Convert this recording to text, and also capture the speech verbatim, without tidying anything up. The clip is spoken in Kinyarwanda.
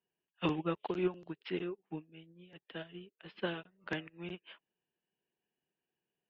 avuga ko yungutse ubumenyi atari asanganywe